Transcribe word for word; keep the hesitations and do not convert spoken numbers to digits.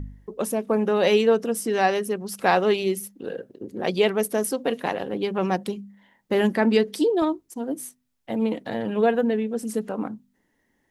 O sea, cuando he ido a otras ciudades he buscado y es, eh, la hierba está súper cara, la hierba mate. Pero en cambio aquí no, ¿sabes? En mi- en el lugar donde vivo sí se toma.